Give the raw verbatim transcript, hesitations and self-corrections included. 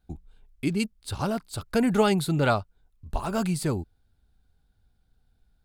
ఇది చాలా చక్కని డ్రాయింగ్ సుందరా! బాగా గీసావు.